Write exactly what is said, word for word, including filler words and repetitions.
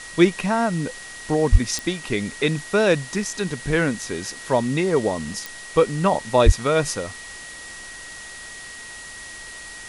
We can, broadly speaking, infer distant appearances from near ones, but not vice versa.